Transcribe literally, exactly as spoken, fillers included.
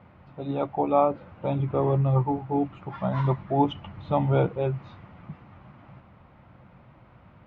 Elia Collard, French governor who hopes to find a post somewhere else.